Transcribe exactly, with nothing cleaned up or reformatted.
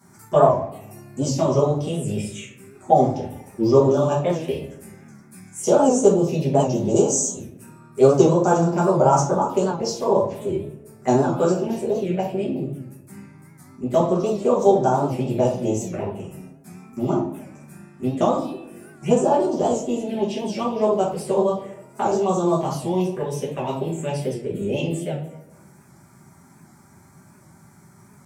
Prova. Isso é um jogo que existe. Contra. O jogo não é perfeito. Se eu recebo um feedback desse, eu tenho vontade de arrancar meu braço para bater na pessoa, porque é a mesma coisa que não receber feedback nenhum. Então por que, que eu vou dar um feedback desse para alguém? Não é? Então, reserve uns dez, quinze minutinhos, joga o jogo da pessoa, faz umas anotações para você falar como foi a sua experiência.